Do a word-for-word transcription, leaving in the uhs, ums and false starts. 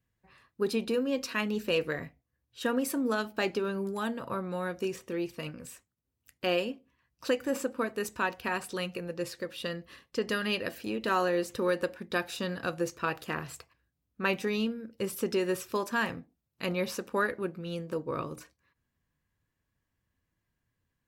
Would you do me a tiny favor? Show me some love by doing one or more of these three things. A, click the support this podcast link in the description to donate a few dollars toward the production of this podcast. My dream is to do this full time, and your support would mean the world.